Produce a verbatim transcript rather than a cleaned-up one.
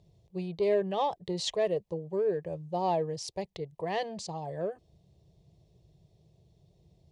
We dare not discredit the word of thy respected grandsire."